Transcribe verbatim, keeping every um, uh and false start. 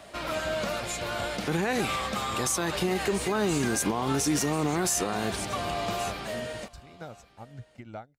But hey, guess I can't complain as long as he's on our side. Trainers angelangt.